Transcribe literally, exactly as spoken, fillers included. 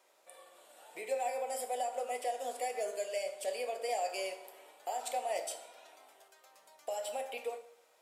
Video में आगे बढ़ने से पहले आप लोग मेरे चैनल को सब्सक्राइब जरूर कर लें। चलिए बढ़ते हैं आगे। आज का मैच पांचवा टी ट्वेंटी